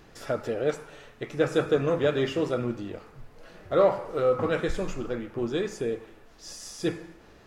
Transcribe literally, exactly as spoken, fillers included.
extraterrestre et qui certainement bien des choses à nous dire. Alors, euh, première question que je voudrais lui poser, c'est, c'est